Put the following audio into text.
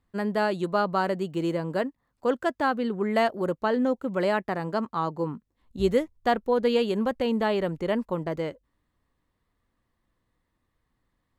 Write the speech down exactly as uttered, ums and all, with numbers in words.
ஆனந்தா யுபா பாரதி கிரிரங்கன் கொல்கத்தாவில் உள்ள ஒரு பல்நோக்கு விளையாட்டரங்கம் ஆகும், இது தற்போதைய எண்பத்தைந்தாயிரம் திறன் கொண்டது.